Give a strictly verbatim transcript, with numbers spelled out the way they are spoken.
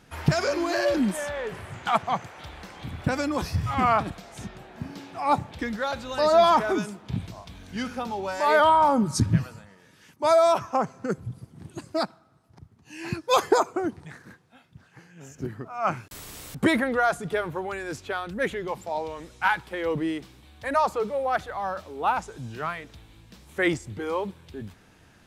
Kevin wins! Yes. Oh. Kevin wins! Uh. Oh. Congratulations, Kevin. You come away. My arms! Everything. My arms! My arms! Stupid. Uh. Big congrats to Kevin for winning this challenge. Make sure you go follow him at K O B. And also go watch our last giant face build.